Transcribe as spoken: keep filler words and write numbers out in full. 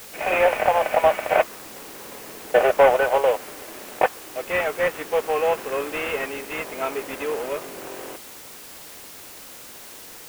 Come on, come on. The people boleh follow. Okay, okay, people follow slowly and easy. Tinggal ambil video, over.